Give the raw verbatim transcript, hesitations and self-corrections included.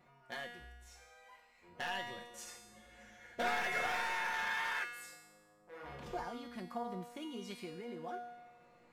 Aglet. Aglet. Aglet! Well, you can call them thingies if you really want.